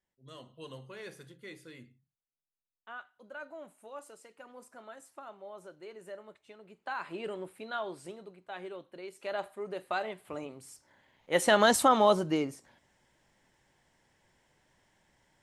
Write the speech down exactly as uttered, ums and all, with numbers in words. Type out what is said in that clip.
Não, pô, não conheço. De que é isso aí? Ah, o Dragon Force, eu sei que a música mais famosa deles era uma que tinha no Guitar Hero, no finalzinho do Guitar Hero três, que era Through the Fire and Flames. Essa é a mais famosa deles.